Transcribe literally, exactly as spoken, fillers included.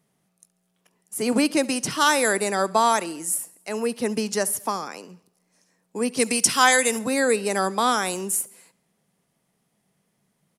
See, we can be tired in our bodies, and we can be just fine. We can be tired and weary in our minds,